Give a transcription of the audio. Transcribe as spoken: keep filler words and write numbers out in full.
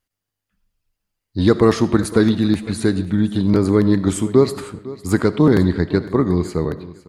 Я прошу представителей вписать в бюллетень название государств, за которые они хотят проголосовать.